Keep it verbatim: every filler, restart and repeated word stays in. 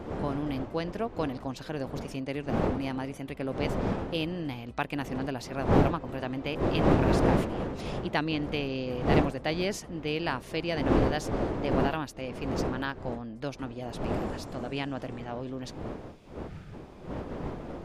con un encuentro con el consejero de Justicia e Interior de la Comunidad de Madrid, Enrique López, en el Parque Nacional de la Sierra de Guadarrama, concretamente en Rascafría. Y también te daremos detalles de la Feria de Novilladas de Guadarrama este fin de semana con dos novilladas picadas. Todavía no ha terminado hoy lunes.